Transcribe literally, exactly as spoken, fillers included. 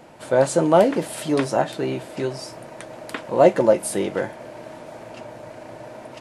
fast and light. It feels actually feels like a lightsaber.